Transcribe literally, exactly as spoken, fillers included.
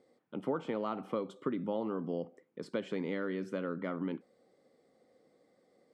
Unfortunately, a lot of folks pretty vulnerable, especially in areas that are government